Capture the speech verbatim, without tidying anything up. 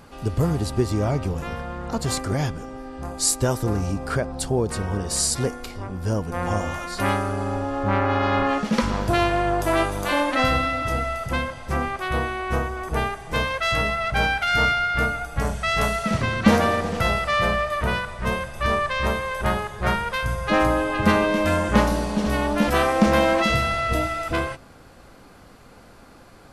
The bird is busy arguing. I'll just grab him. Stealthily, he crept towards him on his slick, velvet paws.